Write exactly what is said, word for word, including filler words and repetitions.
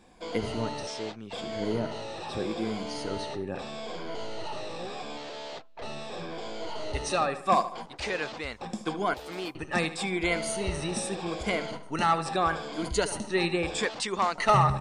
If you want to save me, you should hurry up. So what you're doing is so screwed up. It's all your fault. You could have been the one for me, but now you're too damn sleazy, sleeping with him. When I was gone, it was just a three-day trip to Hong Kong.